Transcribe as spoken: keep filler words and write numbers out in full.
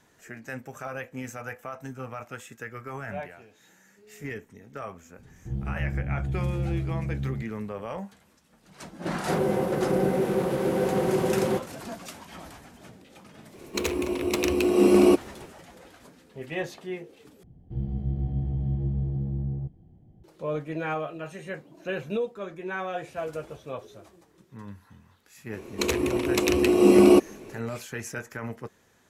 Czyli ten pucharek nie jest adekwatny do wartości tego gołębia. Tak jest. Świetnie, dobrze. A, jak, a który gołąbek drugi lądował? Niebieski. Po oryginała, znaczy się, to jest wnuk oryginała Ryszarda Sosnowca. Mm, świetnie. Ten lot sześćset mu pod...